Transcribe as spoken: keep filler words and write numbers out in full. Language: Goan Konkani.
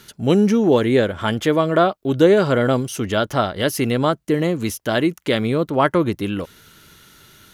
मंजू वॉरियर हांचे वांगडा उदयहरणम सुजाथा ह्या सिनेमांत तिणें विस्तारीत कॅमियोंत वांटो घेतिल्लो.